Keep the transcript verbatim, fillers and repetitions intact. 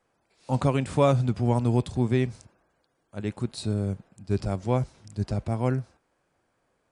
encore une fois de pouvoir nous retrouver à l'écoute de ta voix, de ta parole.